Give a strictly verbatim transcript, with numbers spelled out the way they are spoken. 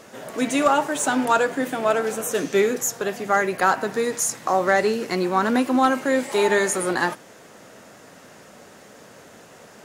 We do offer some waterproof and water-resistant boots, but if you've already got the boots already and you want to make them waterproof, Gaiters is an F.